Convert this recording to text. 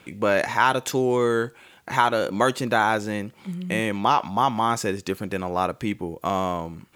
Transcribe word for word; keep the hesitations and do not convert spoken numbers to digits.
but how to tour, how to merchandising, mm-hmm. and my my mindset is different than a lot of people. Um,